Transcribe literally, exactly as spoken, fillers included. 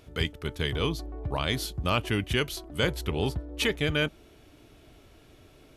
baked potatoes, rice, nacho chips, vegetables, chicken, and